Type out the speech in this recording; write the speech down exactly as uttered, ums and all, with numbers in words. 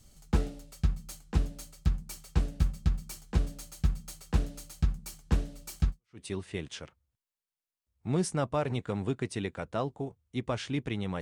Шутил фельдшер. Мы с напарником выкатили каталку и пошли принимать